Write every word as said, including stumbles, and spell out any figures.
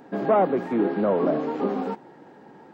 Barbecues, no less.